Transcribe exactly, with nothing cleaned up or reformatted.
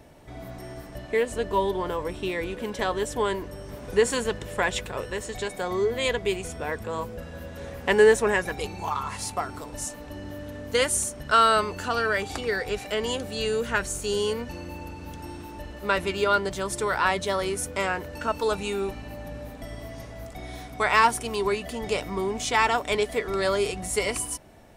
Here's the gold one over here. You can tell this one, this is a fresh coat. This is just a little bitty sparkle. And then this one has a big wah sparkles. This um, color right here, if any of you have seen my video on the Jill Stewart eye jellies, and a couple of you were asking me where you can get moon shadow and if it really exists.